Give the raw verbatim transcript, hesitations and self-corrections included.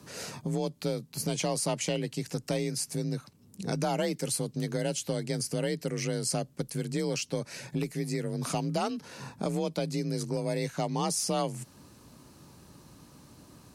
Вот сначала сообщали о каких-то таинственных... Да, Reuters, вот мне говорят, что агентство Reuters уже подтвердило, что ликвидирован Хамдан, вот один из главарей Хамаса.